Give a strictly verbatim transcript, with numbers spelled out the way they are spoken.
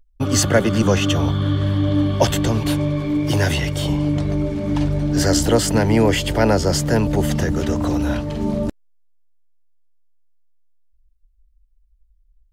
i sprawiedliwością, odtąd i na wieki. Zazdrosna miłość Pana zastępów tego dokona.